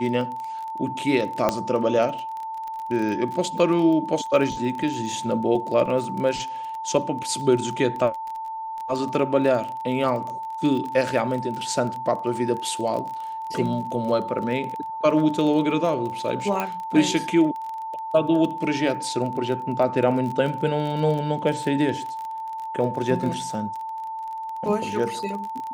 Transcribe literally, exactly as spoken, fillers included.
Imagina o que é, estás a trabalhar, eh, eu posso dar, o, posso dar as dicas, isso na boa, claro, mas, mas só para perceberes o que é, estás a trabalhar em algo que é realmente interessante para a tua vida pessoal, Sim, como, como é para mim, é para o útil ao agradável, percebes? claro, Por é isso é isso. que eu, do outro projeto, ser um projeto que me está a tirar muito tempo, eu não, não, não quero sair deste, que é um projeto Ok. interessante. É um Pois, eu projeto percebo.